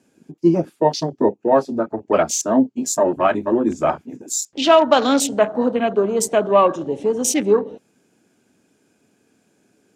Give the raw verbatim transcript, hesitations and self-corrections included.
que reforçam o propósito da corporação em salvar e valorizar vidas. Já o balanço da Coordenadoria Estadual de Defesa Civil